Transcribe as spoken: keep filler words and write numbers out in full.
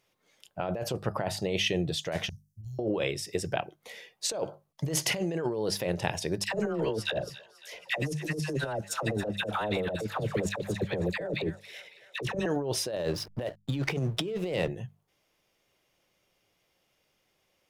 Uh, that's what procrastination, distraction always is about. So this ten minute rule is fantastic. The ten minute rule says, and this, this is not something that I made up, it comes from a therapy. The ten minute rule says that you can give in